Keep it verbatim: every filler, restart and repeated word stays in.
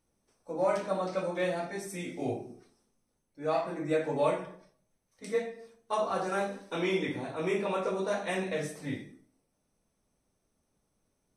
Cobalt का मतलब हो गया यहाँ पे सी ओ, तो यहाँ पे लिख दिया कोबाल्ट, ठीक है। अब आ जाना अमीन लिखा है, अमीन का मतलब होता है एन एच थ्री,